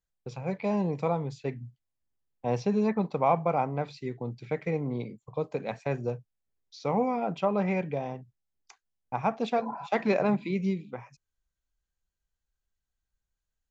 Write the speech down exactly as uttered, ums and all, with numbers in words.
بس على فكرة إني طالع من السجن. يعني السجن ده كنت بعبر عن نفسي وكنت فاكر إني فقدت الإحساس ده. بس هو إن شاء الله هيرجع يعني. حتى شكل شكل القلم في إيدي بحس.